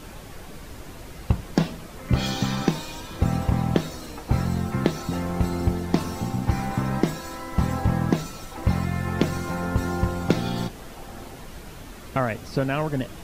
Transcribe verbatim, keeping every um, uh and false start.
Alright, so now we're going to